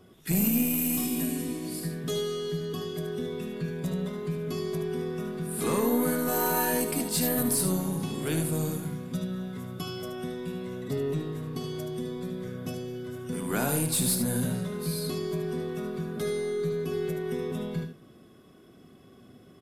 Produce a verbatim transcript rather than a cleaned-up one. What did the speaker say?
Peace flowing like a gentle river, righteousness